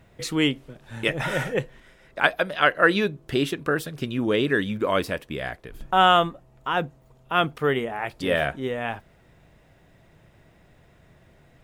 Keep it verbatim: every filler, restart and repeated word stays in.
next week. Yeah. I, I mean, are, are you a patient person? Can you wait, or you always have to be active? Um, I I'm pretty active. Yeah. Yeah.